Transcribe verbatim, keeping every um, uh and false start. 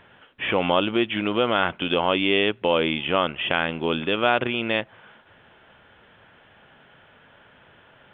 شمال به جنوب محدوده های بایجان، شنگلده و رینه